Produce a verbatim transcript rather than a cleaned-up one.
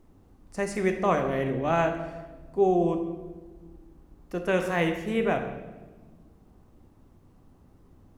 ใช้ชีวิตต่อยังไงหรือว่ากูจะเจอใครที่แบบ